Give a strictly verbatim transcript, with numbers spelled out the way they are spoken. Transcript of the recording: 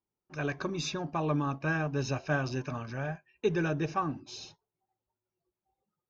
à la Commission parlementaire des Affaires étrangères et de la Défense.